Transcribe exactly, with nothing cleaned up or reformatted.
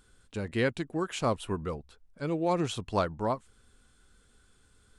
Gigantic workshops were built, and a water supply brought